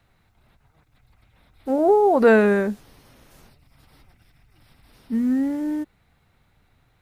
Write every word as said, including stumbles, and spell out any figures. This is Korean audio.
오, 네. 음.